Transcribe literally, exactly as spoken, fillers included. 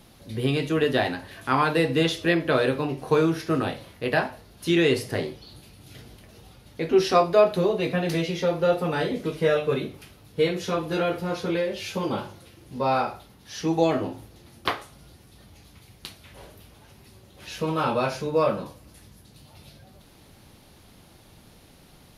ভেঙে চুরে যায় না। আমাদের দেশপ্রেমটাও এরকম ক্ষয়উষ্ণ নয়, এটা চিরস্থায়ী। একটু শব্দার্থ, এখানে বেশি শব্দার্থ নাই, একটু খেয়াল করি। হেম শব্দের অর্থ আসলে সোনা বা সুবর্ণ, সোনা বা সুবর্ণ।